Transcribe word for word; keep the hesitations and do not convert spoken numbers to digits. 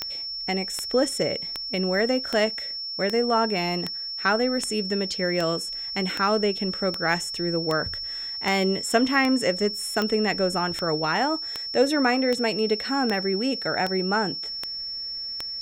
and explicit in where they click, where they log in, how they receive the materials, and how they can progress through the work. And sometimes if it's something that goes on for a while, those reminders might need to come every week or every month.